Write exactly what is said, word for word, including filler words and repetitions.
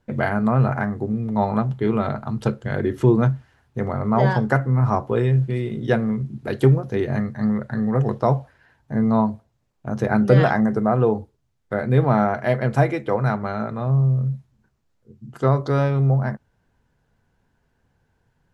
Các bạn nói là ăn cũng ngon lắm, kiểu là ẩm thực ờ, địa phương á, nhưng mà nó nấu phong Dạ. cách nó hợp với cái dân đại chúng á, thì ăn ăn ăn rất là tốt, ăn ngon. À, thì anh tính là Dạ. ăn ở trên đó luôn. Và nếu mà em em thấy cái chỗ nào mà nó có cái món ăn